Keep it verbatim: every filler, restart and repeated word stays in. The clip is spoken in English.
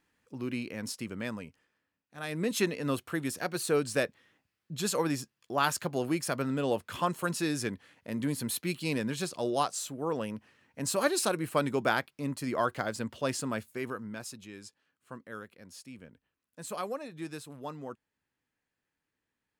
Ludi and Stephen Manley. And I had mentioned in those previous episodes that just over these last couple of weeks, I've been in the middle of conferences and, and doing some speaking, and there's just a lot swirling. And so I just thought it'd be fun to go back into the archives and play some of my favorite messages from Eric and Stephen. And so I wanted to do this one more